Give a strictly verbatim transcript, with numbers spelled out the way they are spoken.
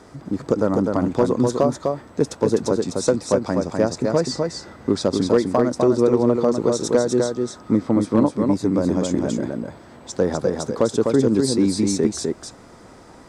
You can put that on a deposit on this car. car. This deposit entitles you to seventy-five pounds off the asking price. price. We also have some great finance deals available on the cars at Wessex Garages. And we promise we will not be beaten by any high street lender. So they have it. The Chrysler three hundred C V six.